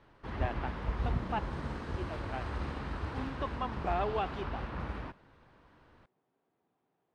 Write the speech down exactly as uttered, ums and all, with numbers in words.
datang ke tempat kita berada untuk membawa kita